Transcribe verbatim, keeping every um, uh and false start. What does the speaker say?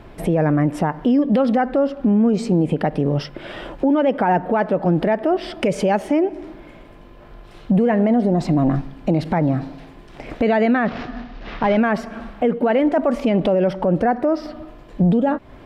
Castilla-La Mancha, y dos datos muy significativos. Uno de cada cuatro contratos que se hacen duran menos de una semana en España. Pero además, además el cuarenta por ciento de los contratos dura